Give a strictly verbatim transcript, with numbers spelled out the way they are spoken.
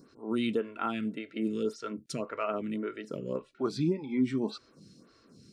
read an I M D B list and talk about how many movies I love. Was he in Usual